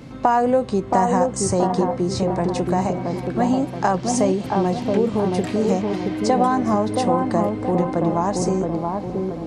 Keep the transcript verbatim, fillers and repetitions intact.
पागलों की तरह सई के पीछे पड़ चुका है। वहीं अब सई मजबूर हो चुकी है जवान हाउस छोड़कर पूरे परिवार से